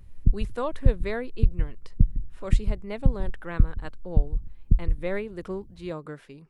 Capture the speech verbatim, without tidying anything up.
We thought her very ignorant, for she had never learnt grammar at all, and very little geography.